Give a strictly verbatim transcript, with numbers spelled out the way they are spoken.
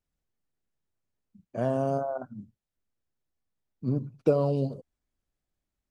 Ah, então,